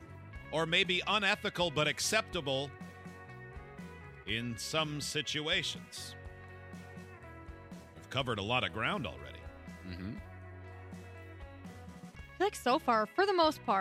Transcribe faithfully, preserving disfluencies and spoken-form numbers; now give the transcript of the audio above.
or maybe unethical but acceptable in some situations. We've covered a lot of ground already. Mm-hmm. I feel like so far, for the most part,